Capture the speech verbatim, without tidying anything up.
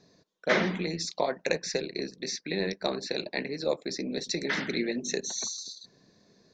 Currently, Scott Drexel is disciplinary counsel and his office investigates grievances.